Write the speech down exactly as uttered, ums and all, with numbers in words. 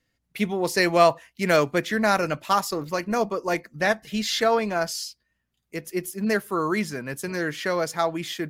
people will say, well, you know, but you're not an apostle. It's like, no, but like that, he's showing us it's, it's in there for a reason. It's in there to show us how we should